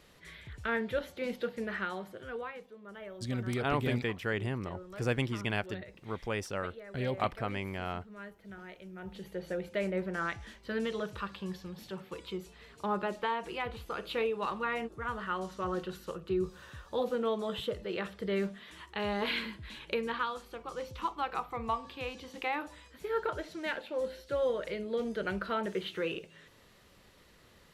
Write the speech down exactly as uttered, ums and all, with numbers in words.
I'm just doing stuff in the house. I don't know why I've done my nails. He's gonna be up I don't again. think they'd trade him though, because I think he's gonna have to replace our yeah, upcoming. Uh... tonight in Manchester, so we're staying overnight. So in the middle of packing some stuff, which is on my bed there. But yeah, I just thought I'd show you what I'm wearing around the house while I just sort of do all the normal shit that you have to do uh, in the house. So I've got this top that I got from Monkey ages ago. I think I got this from the actual store in London on Carnaby Street.